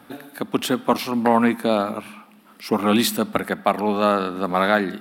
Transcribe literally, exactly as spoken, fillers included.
que potser pots semblar una mica surrealista perquè parlo de, de Maragall